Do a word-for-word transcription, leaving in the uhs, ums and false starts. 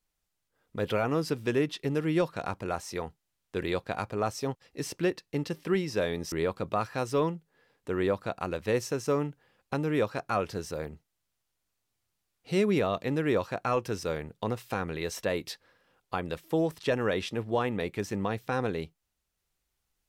Medrano is a village in the Rioja Appellation. The Rioja Appellation is split into three zones: the Rioja Baja zone, the Rioja Alavesa zone, and the Rioja Alta zone. Here we are in the Rioja Alta zone on a family estate. I'm the fourth generation of winemakers in my family.